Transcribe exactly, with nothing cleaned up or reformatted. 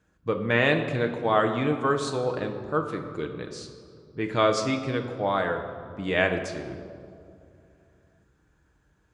But man can acquire universal and perfect goodness because he can acquire beatitude.